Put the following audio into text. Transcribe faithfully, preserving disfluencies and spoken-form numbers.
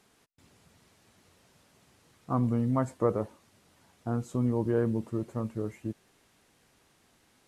I'm doing much better, and soon you'll be able to return to your sheep.